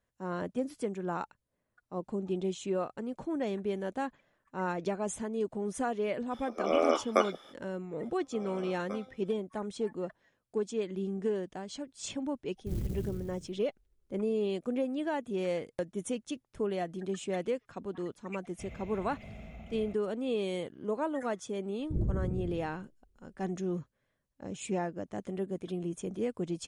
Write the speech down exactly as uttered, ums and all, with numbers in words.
아电子建筑啦어空定这需要아니空的边呢它아 야가산이 공사에 라파다고 첨부 몽보진노리 아니 페덴 담시 그 고제 링그 다 첨부 백인 그러면 나지래 아니 근데 니가 뒤에 디책직 토래야 딘데 쉬어야 돼 가보도 참아 디책 가보러 와 딘도 아니 로가로가 체니 고나니리아 간주 쉬어가 다 던저가 드링리 첸데 고지